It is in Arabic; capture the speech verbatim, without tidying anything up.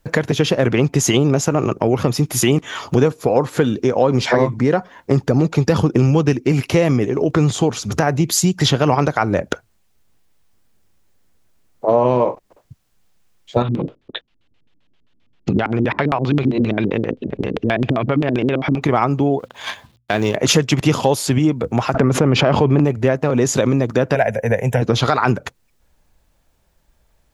كارت شاشه أربعين تسعين مثلا او خمسين تسعين، وده في عرف الاي اي مش حاجه اه كبيره. انت ممكن تاخد الموديل الكامل الاوبن سورس بتاع ديب سيك تشغله عندك على اللاب. اه فاهم. يعني دي حاجه عظيمه جدا يعني. يعني انت فاهم يعني ايه الواحد ممكن يبقى عنده يعني شات جي بي تي خاص بيه، حتى مثلا مش هياخد منك داتا ولا يسرق منك داتا، لا ده, ده انت هتبقى شغال عندك.